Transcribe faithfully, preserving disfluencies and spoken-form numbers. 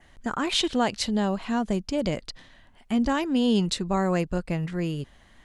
Now I should like to know how they did it, and I mean to borrow a book and read.